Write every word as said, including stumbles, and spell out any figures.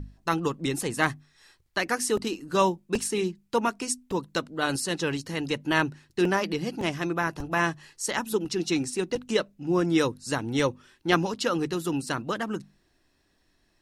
tăng đột biến xảy ra. Tại các siêu thị Go, Big C, Topmarket thuộc tập đoàn Central Retail Việt Nam, từ nay đến hết ngày hai mươi ba tháng ba sẽ áp dụng chương trình siêu tiết kiệm mua nhiều, giảm nhiều nhằm hỗ trợ người tiêu dùng giảm bớt áp lực